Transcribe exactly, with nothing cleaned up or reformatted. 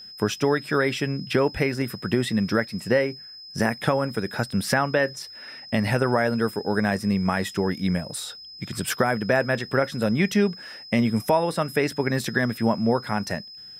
For story curation, Joe Paisley for producing and directing today, Zach Cohen for the custom sound beds, and Heather Rylander for organizing the My Story emails. You can subscribe to Bad Magic Productions on YouTube, and you can follow us on Facebook and Instagram if you want more content.